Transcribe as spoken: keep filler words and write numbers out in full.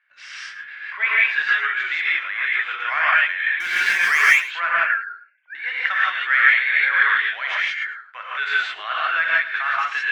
Cranes introduced evenly into the drying using grain spreader. The incoming grain may vary in moisture, but this will not affect constant